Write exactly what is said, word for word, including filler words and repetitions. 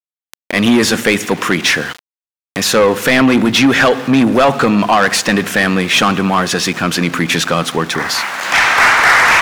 and he is a faithful preacher. And so, family, would you help me welcome our extended family, Sean DeMars, as he comes and he preaches God's word to us.